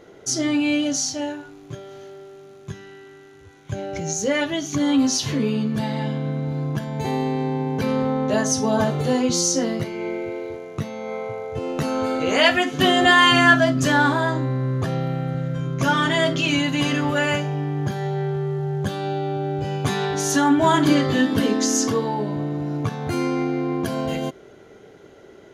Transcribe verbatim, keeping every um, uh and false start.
Sing it yourself, 'cause everything is free now. That's what they say. Everything I ever done, gonna give it away. Someone hit the big score.